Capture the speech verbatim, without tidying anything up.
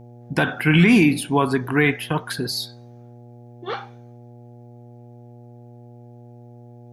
That release was a great success.